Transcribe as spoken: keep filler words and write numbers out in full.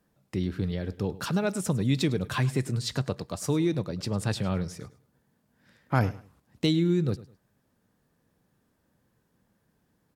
っていう風にやると必ずその YouTube の解説の仕方とかそういうのが一番最初にあるんですよ。はい。っていうの